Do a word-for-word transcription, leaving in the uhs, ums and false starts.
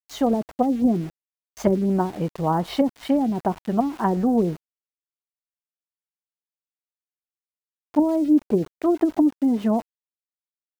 sur la troisième. Salima et toi cherchez un appartement à louer. Pour éviter toute confusion,